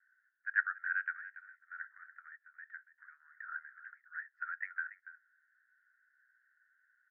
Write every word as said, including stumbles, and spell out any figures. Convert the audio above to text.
the different meta devices, the MetaQuest devices, they took quite a long time in between, right? So I think that